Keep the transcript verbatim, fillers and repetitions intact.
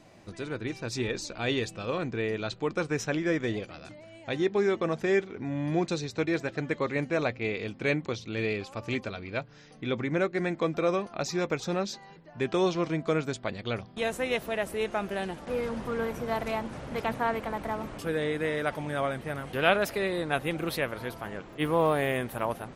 Noches, Beatriz, así es. Ahí he estado, entre las puertas de salida y de llegada. Allí he podido conocer muchas historias de gente corriente a la que el tren pues les facilita la vida. Y lo primero que me he encontrado ha sido a personas de todos los rincones de España, claro. Yo soy de fuera, soy de Pamplona. De un pueblo de Ciudad Real, de Calzada de Calatrava. Soy de, de la Comunidad Valenciana. Yo la verdad es que nací en Rusia, pero soy español. Vivo en Zaragoza.